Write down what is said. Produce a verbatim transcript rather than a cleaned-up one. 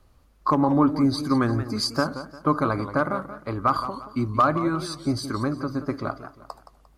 Como multiinstrumentista, toca la guitarra, el bajo y varios instrumentos de teclado.